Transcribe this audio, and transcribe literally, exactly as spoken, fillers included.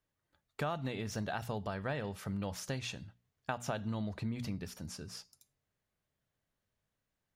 Gardner is and Athol by rail from North Station, outside normal commuting distances.